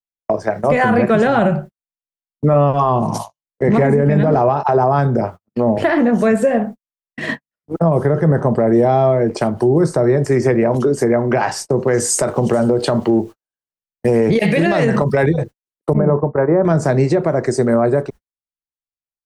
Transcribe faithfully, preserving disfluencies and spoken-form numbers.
O sea, no. Queda ricolor. No, me quedaría oliendo a la, a lavanda. No. Claro, puede ser. No, creo que me compraría el champú, está bien, sí, sería un, sería un gasto, pues, estar comprando champú. Eh, ¿Y el pelo más, de... me compraría, me lo compraría de manzanilla para que se me vaya